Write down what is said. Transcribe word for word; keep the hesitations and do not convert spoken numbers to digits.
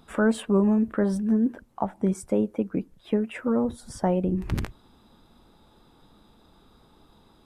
First woman president of the State Agricultural Society.